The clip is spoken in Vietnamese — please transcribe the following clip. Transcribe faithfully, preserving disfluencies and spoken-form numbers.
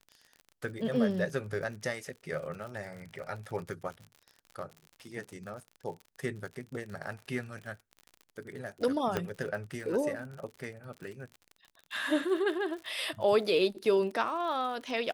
Tôi nghĩ Ừ, nếu mà đã ừm. dùng từ ăn chay sẽ kiểu nó là kiểu ăn thuần thực vật, còn kia thì nó thuộc thiên về cái bên mà ăn kiêng hơn ha. Tôi nghĩ là Đúng dùng rồi, cái từ ăn kiêng nó sẽ kiểu ok, nó hợp lý hơn. Ủa vậy trường có ờ, theo